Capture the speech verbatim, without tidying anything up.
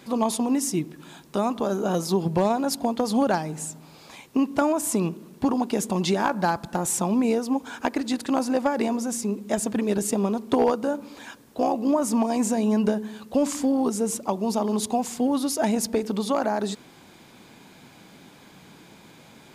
do nosso município, tanto as, as urbanas quanto as rurais. Então, assim, por uma questão de adaptação mesmo, acredito que nós levaremos assim essa primeira semana toda com algumas mães ainda confusas, alguns alunos confusos a respeito dos horários.